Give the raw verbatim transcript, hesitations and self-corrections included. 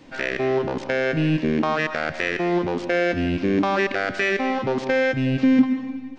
右前、右前、右前、右